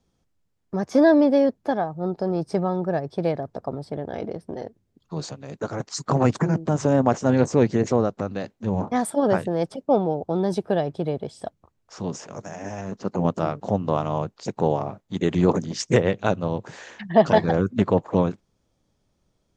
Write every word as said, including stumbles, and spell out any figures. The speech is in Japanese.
街並みで言ったら本当に一番ぐらい綺麗だったかもしれないですね。そうですよね。だから、そこも行きたかっうん。たんですよね。街並みがすごい綺麗そうだったんで。でも、いや、そうではい。すね。チェコも同じくらい綺麗でした。そうですよね。ちょっとまた、うん。今度、あの、チェコは入れるようにして、あの、海外旅行プロ